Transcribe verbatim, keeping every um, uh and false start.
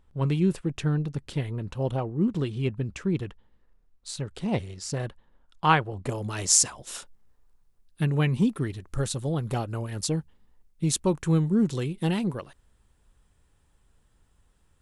When the youth returned to the king and told how rudely he had been treated, Sir Kay said, "I will go myself." And when he greeted Percival and got no answer, he spoke to him rudely and angrily.